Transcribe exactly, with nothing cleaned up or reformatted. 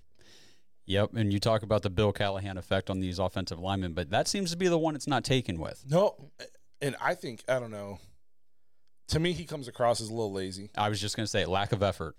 Yep, and you talk about the Bill Callahan effect on these offensive linemen, but that seems to be the one it's not taken with. No, and I think, I don't know, to me he comes across as a little lazy. I was just going to say lack of effort.